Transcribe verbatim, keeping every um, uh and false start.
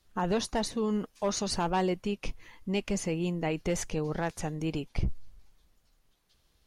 Adostasun oso zabaletik nekez egin daitezke urrats handirik.